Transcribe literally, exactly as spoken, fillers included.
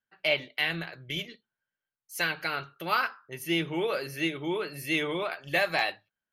L M Bill, cinquante-trois, zéro zéro zéro Laval.